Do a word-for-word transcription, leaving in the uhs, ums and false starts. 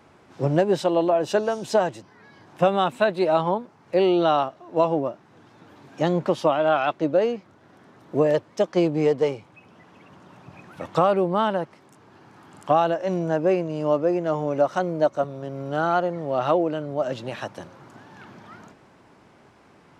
والنبي صلى الله عليه وسلم ساجد، فما فجأهم إلا وهو ينكص على عقبيه ويتقي بيديه. فقالوا ما لك؟ قال إن بيني وبينه لخندقا من نار وهولا وأجنحة.